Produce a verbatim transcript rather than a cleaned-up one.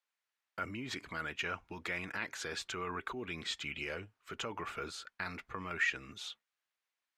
A music manager will gain access to a recording studio, photographers, and promotions.